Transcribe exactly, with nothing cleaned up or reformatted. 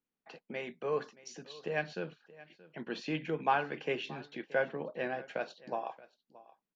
may both substantive and procedural modifications to federal antitrust law.